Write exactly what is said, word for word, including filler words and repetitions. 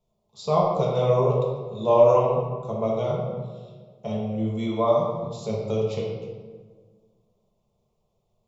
South Canal Road, Lorong Kembagan, and Revival Centre Church.